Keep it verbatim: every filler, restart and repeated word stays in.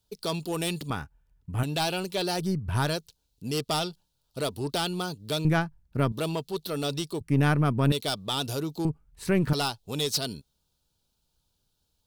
कम्पोनेन्टमा भण्डारणका लागि भारत, नेपाल र भुटानमा गङ्गा र ब्रह्मपुत्र नदीको किनारमा बनेका बाँधहरूको शृङ्खला हुनेछन्।